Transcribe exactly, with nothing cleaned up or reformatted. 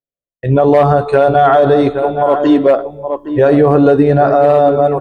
إن الله كان عليكم رقيبا يا أيها الذين آمنوا